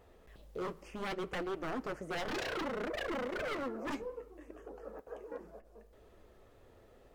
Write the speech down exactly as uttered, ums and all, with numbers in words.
Et puis on étalait donc, on faisait